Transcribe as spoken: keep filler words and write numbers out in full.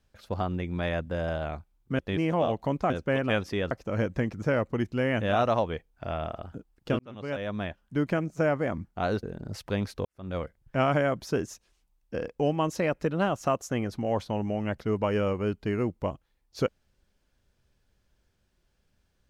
förhandling med... Uh, Men ni har kontakt med kontakter, jag tänkte säga på ditt leende. Ja, det har vi. Uh, kan utan att säga mer. Du kan säga vem? Ja, Sprängstoffen då. Ja, ja, precis. Uh, om man ser till den här satsningen som Arsenal och många klubbar gör ute i Europa, så